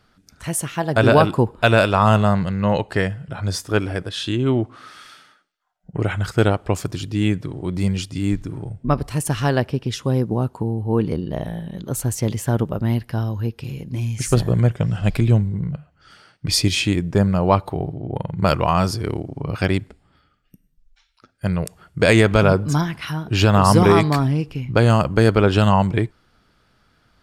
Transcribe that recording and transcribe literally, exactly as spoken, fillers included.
تحس حالك بواكو قلق العالم انه اوكي رح نستغل هذا الشيء و... ورح نخترع بروفيت جديد ودين جديد و... ما بتحس حالك هيك شوي بواكو هول القصص يلي صاروا بأمريكا وهيك ناس مش بس بأمريكا، نحن كل يوم بيصير شيء قدامنا واكو ومقله عازي وغريب، انه بأي بلد معك حق جانا عمرك هيك بأي بلد جانا عمرك